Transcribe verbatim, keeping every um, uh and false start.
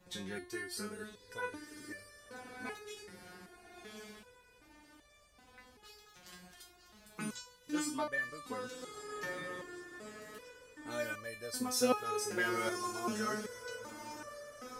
Jig too, so they're kind of this is my bamboo quiver. I uh, made this myself out of some bamboo out of my mom's yard.